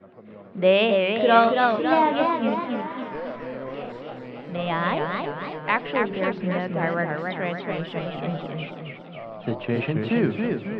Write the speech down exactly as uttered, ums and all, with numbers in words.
네, 그럼 실례하겠습니다. May I? Actually, there's no direct translation. Situation two.